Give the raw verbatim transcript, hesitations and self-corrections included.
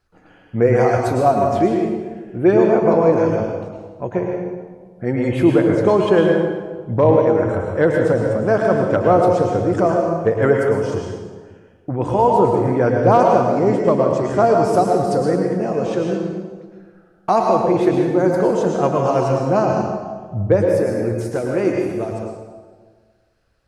מהצורה המצרית, ואומר בואו אליך, אוקיי? הם יישוב בארץ גושן, בואו אליך. ארץ מצרים לפניך ותארץ אשר תביא בארץ גושן. ובכל זאת, אם ידעת ויש בה ואנשיך ושמתם שרי מקנה על השנים, אף על פי שהם בארץ גושן, אבל ההזמנה בעצם להצטרף